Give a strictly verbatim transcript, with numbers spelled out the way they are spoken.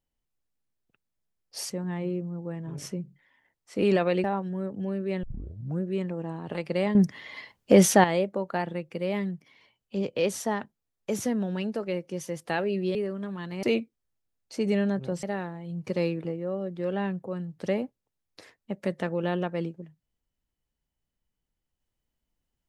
Acción ahí muy buena, sí. Sí, la película muy, muy bien, muy bien lograda. Recrean esa época, recrean e- esa, ese momento que, que se está viviendo de una manera. Sí, sí, tiene una actuación increíble. Yo, yo la encontré espectacular la película.